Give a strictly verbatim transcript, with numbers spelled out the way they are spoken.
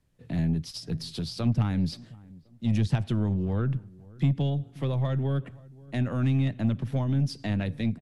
And it's it's just sometimes you just have to reward people for the hard work and earning it and the performance. And I think